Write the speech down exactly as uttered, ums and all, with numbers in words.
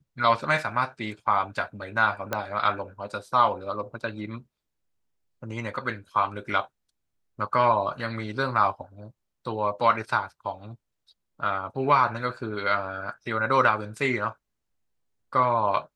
เราไม่สามารถตีความจากใบหน้าเขาได้ว่าอารมณ์เขาจะเศร้าหรืออารมณ์เขาจะยิ้มอันนี้เนี่ยก็เป็นความลึกลับแล้วก็ยังมีเรื่องราวของตัวประวัติศาสตร์ของอ่าผู้วาดนั่นก็คืออ่าลีโอนาร์โด ดาวินซีเนาะก็